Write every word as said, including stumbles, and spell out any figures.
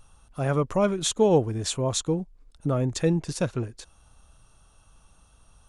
I have a private score with this rascal, and I intend to settle it.